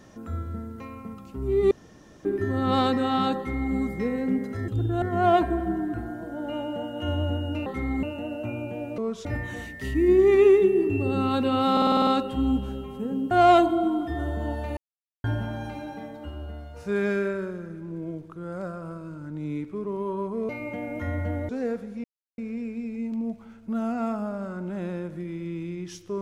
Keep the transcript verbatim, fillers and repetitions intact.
να ανέβει στο